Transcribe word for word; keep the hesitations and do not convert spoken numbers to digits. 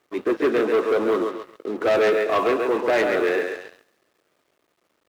unitățile de învățământ în care avem containere